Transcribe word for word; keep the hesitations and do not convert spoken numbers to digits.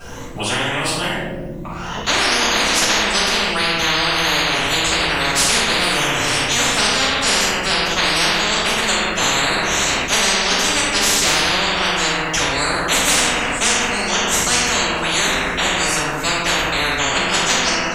Was there anything else in there?